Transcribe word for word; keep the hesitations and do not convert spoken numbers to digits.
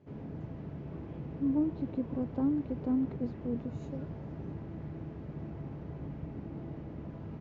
мультики про танки танк из будущего